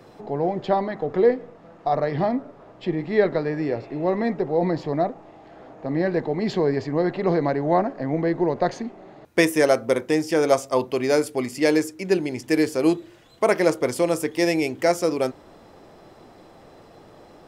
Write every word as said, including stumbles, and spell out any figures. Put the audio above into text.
Colón, Chame, Coclé, Arraiján, Chiriquí y Alcaldías. Igualmente podemos mencionar también el decomiso de diecinueve kilos de marihuana en un vehículo taxi. Pese a la advertencia de las autoridades policiales y del Ministerio de Salud para que las personas se queden en casa durante